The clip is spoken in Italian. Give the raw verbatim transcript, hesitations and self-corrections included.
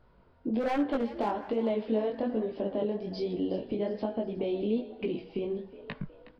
Durante l'estate lei flirta con il fratello di Jill, fidanzata di Bailey, Griffin.